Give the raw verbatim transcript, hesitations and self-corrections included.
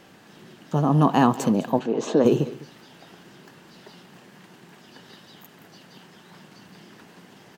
But I'm not out in it, obviously.